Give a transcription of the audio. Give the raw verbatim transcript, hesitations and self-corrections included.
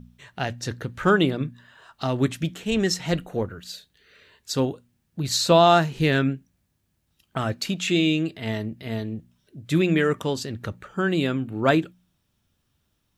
uh, to Capernaum, uh, which became his headquarters. So we saw him uh, teaching and and doing miracles in Capernaum right